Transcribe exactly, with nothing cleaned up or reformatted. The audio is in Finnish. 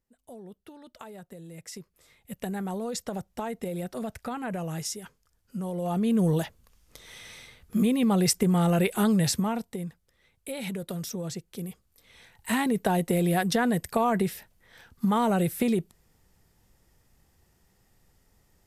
ollut tullut ajatelleeksi, että nämä loistavat taiteilijat ovat kanadalaisia. Noloa minulle. Minimalistimaalari Agnes Martin, ehdoton suosikkini. Äänitaiteilija Janet Cardiff, maalari Philip